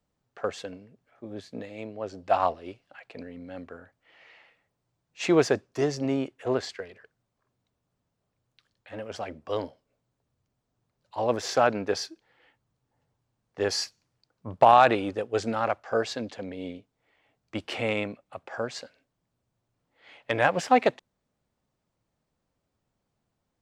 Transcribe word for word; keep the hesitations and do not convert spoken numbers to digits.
person whose name was Dolly, I can remember. She was a Disney illustrator. And it was like, boom. All of a sudden, this, this body that was not a person to me became a person. And that was like a